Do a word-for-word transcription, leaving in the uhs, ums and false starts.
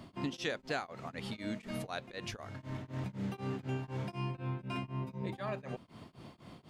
and shipped out on a huge flatbed truck. Hey, Jonathan.